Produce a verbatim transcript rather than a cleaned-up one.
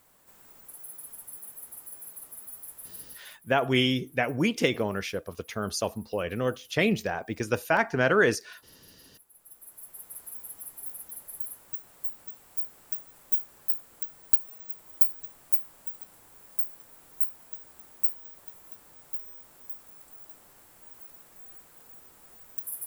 that we that we take ownership of the term self-employed in order to change that. Because the fact of the matter is,